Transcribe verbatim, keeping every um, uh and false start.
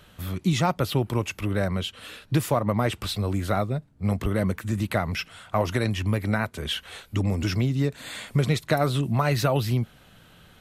e já passou por outros programas de forma mais personalizada, num programa que dedicámos aos grandes magnatas do mundo dos mídia, mas neste caso mais aos